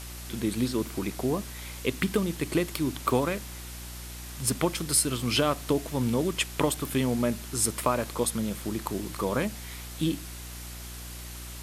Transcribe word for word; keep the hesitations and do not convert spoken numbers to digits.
да излиза от фоликула, епителните клетки отгоре започват да се размножават толкова много, че просто в един момент затварят космения фоликул отгоре и